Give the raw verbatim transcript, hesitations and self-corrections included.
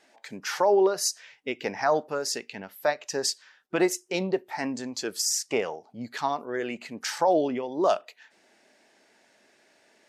control us, it can help us, it can affect us, but it's independent of skill. You can't really control your luck.